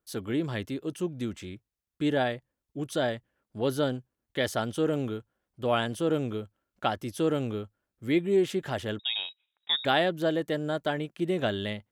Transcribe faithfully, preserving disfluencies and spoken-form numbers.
सगळी म्हायती अचूक दिवची, पिराय, उंचाय, वजन, केंसांचो रंग, दोळ्यांचो रंग, कातीचो रंग, वेगळीं अशीं खाशेलपणां, गायब जाले तेन्ना तांणी कितें घाल्लें